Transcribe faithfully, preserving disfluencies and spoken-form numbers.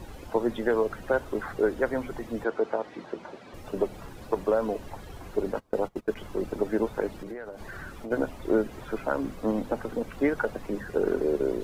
wypowiedzi wielu ekspertów. Ja wiem, że tych interpretacji co, co do problemu, który nas teraz dotyczy tego wirusa, jest wiele. Natomiast y, słyszałem natomiast kilka takich y,